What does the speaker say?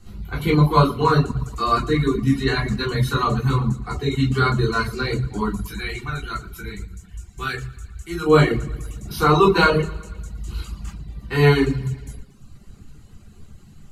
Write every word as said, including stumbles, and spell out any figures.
I came across one, uh, I think it was D J Academic, shout out to him. I think he dropped it last night or today. He might have dropped it today. But either way, so I looked at it and